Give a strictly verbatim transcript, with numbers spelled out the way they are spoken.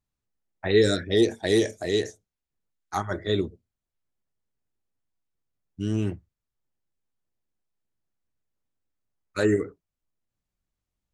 حقيقة حقيقة حقيقة حقيقة. عمل حلو. امم. ايوه.